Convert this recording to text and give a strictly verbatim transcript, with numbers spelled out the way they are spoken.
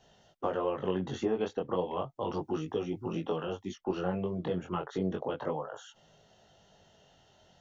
Per a la realització d'aquesta prova, els opositors i opositores disposaran d'un temps màxim de quatre hores.